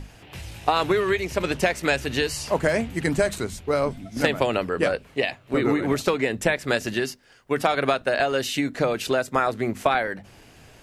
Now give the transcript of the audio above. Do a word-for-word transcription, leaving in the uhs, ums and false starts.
Um, we were reading some of the text messages. Okay, you can text us. Well, same phone number, yeah. but yeah, we, we, we're still getting text messages. We're talking about the L S U coach Les Miles being fired.